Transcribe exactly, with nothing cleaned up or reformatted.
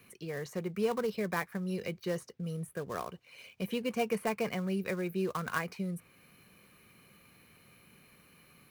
ears. So to be able to hear back from you, it just means the world. If you could take a second and leave a review on iTunes,